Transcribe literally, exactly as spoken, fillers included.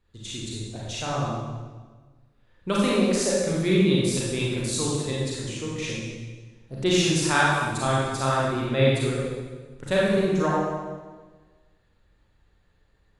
instituted a charm. Nothing except convenience had been consulted in its construction. Additions had from time to time been made to it, but everything dropped.